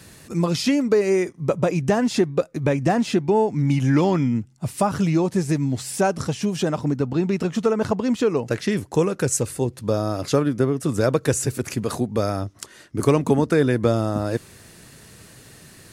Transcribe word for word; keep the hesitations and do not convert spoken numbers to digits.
מרשים בעידן, שב, בעידן שבו מילון הפך להיות איזה מוסד חשוב שאנחנו מדברים בהתרגשות על המחברים שלו. תקשיב, כל הכספות, ב... עכשיו אני מדבר קצת, זה היה בכספת, כי בחו... ב... בכל המקומות האלה, ב...